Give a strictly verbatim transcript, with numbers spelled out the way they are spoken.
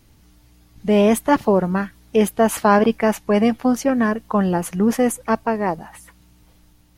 De esta forma, estas fábricas pueden funcionar con las luces apagadas.